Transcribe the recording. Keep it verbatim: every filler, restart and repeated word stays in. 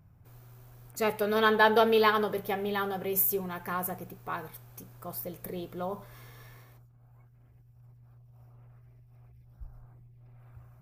Certo, non andando a Milano perché a Milano avresti una casa che ti, pa- ti costa il triplo.